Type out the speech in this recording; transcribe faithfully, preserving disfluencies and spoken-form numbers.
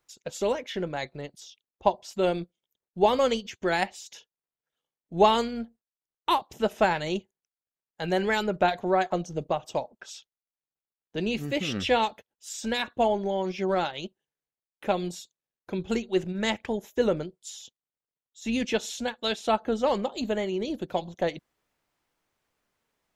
a selection of magnets, pops them one on each breast, one up the fanny, and then round the back right under the buttocks. The new mm-hmm. Fishchuck snap-on lingerie comes complete with metal filaments, so you just snap those suckers on. Not even any need for complicated